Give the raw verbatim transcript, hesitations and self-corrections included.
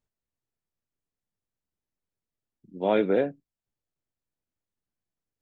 Vay be.